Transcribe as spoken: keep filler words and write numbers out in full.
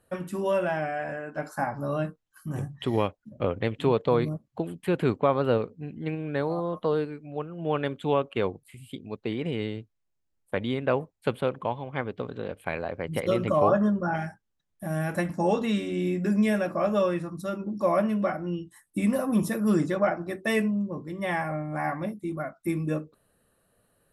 Nem chua là đặc sản rồi. Nem chua, ở nem chua tôi Chua. cũng chưa thử qua bao giờ, nhưng nếu tôi muốn mua nem chua kiểu xịn xịn một tí thì phải đi đến đâu? Sầm Sơn có không, hay phải tôi phải phải lại phải Sầm chạy lên Sơn thành có phố? nhưng mà à, thành phố thì đương nhiên là có rồi, Sầm Sơn cũng có, nhưng bạn tí nữa mình sẽ gửi cho bạn cái tên của cái nhà làm ấy thì bạn tìm được